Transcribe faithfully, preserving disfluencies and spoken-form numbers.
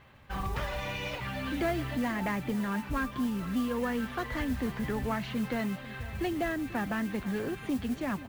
Đây là Đài Tiếng Nói Hoa Kỳ V O A phát thanh từ thủ đô Washington. Linh Đan và Ban Việt ngữ xin kính chào